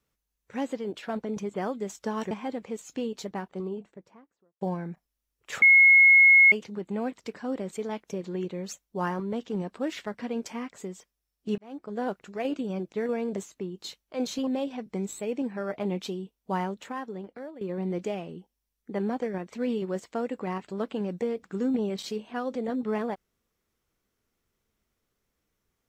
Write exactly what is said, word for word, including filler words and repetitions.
President Trump and his eldest daughter ahead of his speech about the need for tax reform. Trump with North Dakota's elected leaders while making a push for cutting taxes. Ivanka looked radiant during the speech, and she may have been saving her energy while traveling earlier in the day. The mother of three was photographed looking a bit gloomy as she held an umbrella.